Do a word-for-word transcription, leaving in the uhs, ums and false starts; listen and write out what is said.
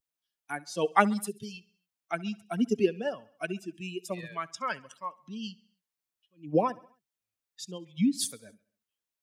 And so I need to be, I need, I need to be a male. I need to be some yeah. of my time. I can't be twenty-one. It's no use for them.